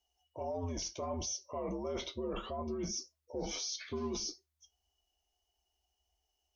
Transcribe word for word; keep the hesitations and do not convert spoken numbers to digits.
Only stumps are left where hundreds of spruce